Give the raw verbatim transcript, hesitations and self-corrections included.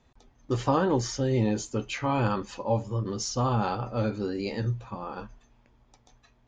The final scene is the triumph of the Messiah over the Empire.